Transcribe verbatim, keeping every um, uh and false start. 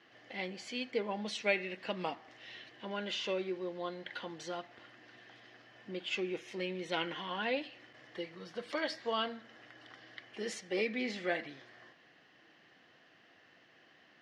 And you see, they're almost ready to come up. I want to show you where one comes up. Make sure your flame is on high. There goes the first one. This baby is ready.